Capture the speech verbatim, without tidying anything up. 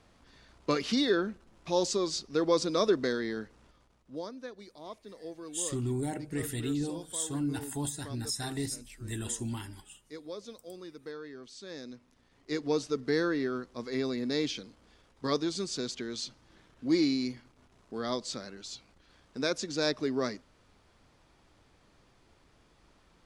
But here, Paul says there was another barrier, one that we often overlook. Su lugar preferido son las fosas nasales de los humanos. It wasn't only the barrier of sin, it was the barrier of alienation. Brothers and sisters, we were outsiders. And that's exactly right.